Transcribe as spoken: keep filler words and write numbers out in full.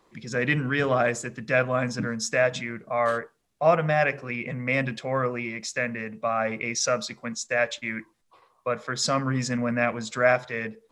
because I didn't realize that the deadlines that are in statute are automatically and mandatorily extended by a subsequent statute. But for some reason, when that was drafted,